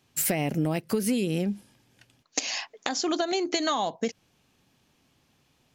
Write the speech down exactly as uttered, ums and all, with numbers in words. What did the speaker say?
inferno, è così? Assolutamente no, perché